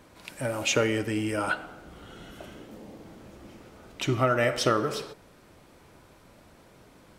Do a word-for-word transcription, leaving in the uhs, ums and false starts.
And I'll show you the uh, two hundred amp service.